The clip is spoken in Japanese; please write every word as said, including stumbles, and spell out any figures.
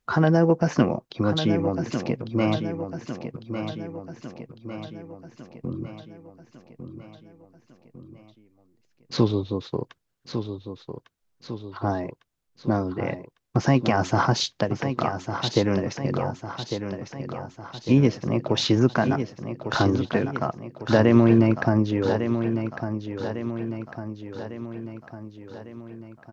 体動かすのも気持ちいいもんですけどね。気持ちいいもんですけどね。気持ちいいもんですけどね。そうそうそうそう。そうそうそうそう。そうそうそうそう。はい。なので、まあ、最近朝走ったりとかしてるんですけど、してるんですけど、いいですよね。こう静かな感じというか、誰もいない感じを、誰もいない感じを、誰もいない感じを、誰もいない感じを、誰もいない感じを。